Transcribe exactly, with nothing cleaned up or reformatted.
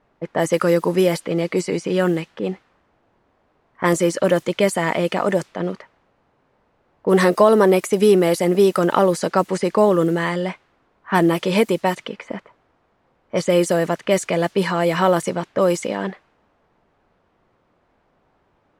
Laittaisiko joku viestin ja kysyisi jonnekin. Hän siis odotti kesää eikä odottanut. Kun hän kolmanneksi viimeisen viikon alussa kapusi Koulunmäelle, hän näki heti pätkikset. He seisoivat keskellä pihaa ja halasivat toisiaan.